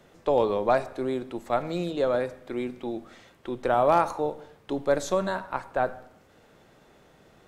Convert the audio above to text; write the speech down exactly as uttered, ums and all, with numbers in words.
todo. Va a destruir tu familia, va a destruir tu, tu trabajo, tu persona, hasta